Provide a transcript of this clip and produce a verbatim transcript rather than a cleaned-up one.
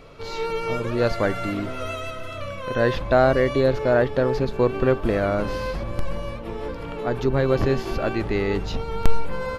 R V S Y T. Ristar eight years का Ristar versus four player players. Ajju भाई versus Aditej.